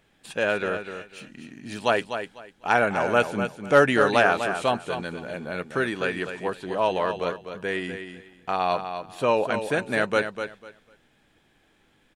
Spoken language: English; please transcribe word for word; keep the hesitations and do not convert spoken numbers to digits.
said, or she's like, I don't know, less than thirty or less or something, and, and, and a pretty lady, of course, they all are, but they, uh, so I'm sitting there, but